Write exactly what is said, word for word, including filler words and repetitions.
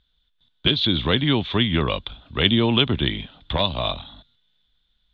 This is Radio Free Europe, Radio Liberty, Praha.